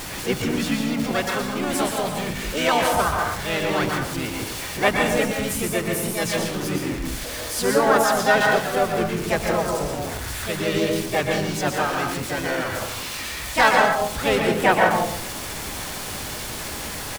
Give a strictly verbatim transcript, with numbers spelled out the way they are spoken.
et plus unis pour être mieux entendus, et enfin, réellement écoutés. La deuxième piste est à destination de nos élus. Selon un sondage d'octobre deux mille quatorze, Frédéric David nous a parlé tout à l'heure. quarante, près des quarante